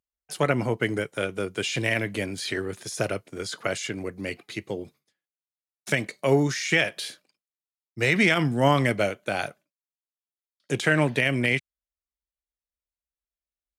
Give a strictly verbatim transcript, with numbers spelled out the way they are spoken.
That's what I'm hoping that the the the shenanigans here with the setup of this question would make people think, oh shit, maybe I'm wrong about that. Eternal damnation